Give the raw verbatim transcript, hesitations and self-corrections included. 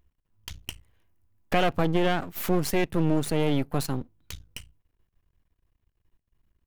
kala fajira fu sey to Musa yahi kosam.